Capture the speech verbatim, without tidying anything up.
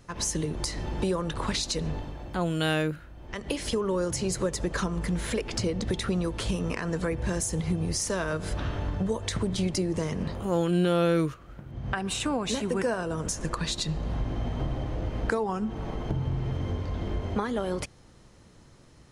Absolute, beyond question. Oh no. And if your loyalties were to become conflicted between your king and the very person whom you serve, what would you do then? Oh no. I'm sure she would... Let the girl answer the question. Go on. My loyalty...